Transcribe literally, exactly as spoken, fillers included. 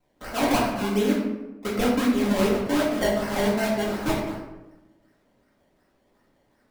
Zudem bedecken die Hälfte oder teilweise den Kopf.